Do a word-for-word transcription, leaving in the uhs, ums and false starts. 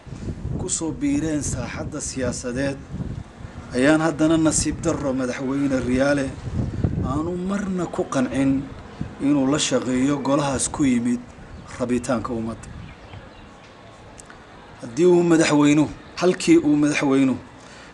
kusoo biireen saaxadda siyaasadeed ayaan haddana nasiib darro madaxweyne Riyaale aanu marna ku qancin inuu la shaqeeyo golahaas ku yimid rabitaanka ummadda haddii uu madaxweynuhu halkii uu madaxweynuhu